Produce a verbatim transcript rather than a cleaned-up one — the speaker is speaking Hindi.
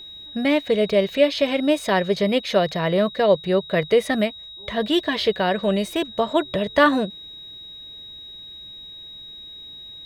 मैं फिलाडेल्फिया शहर में सार्वजनिक शौचालयों का उपयोग करते समय ठगी का शिकार होने से बहुत डरता हूँ।